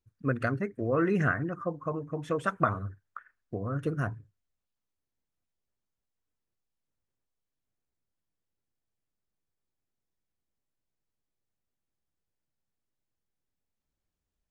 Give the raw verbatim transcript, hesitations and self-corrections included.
mình cảm thấy của Lý Hải nó không không không sâu sắc bằng của Trấn Thành.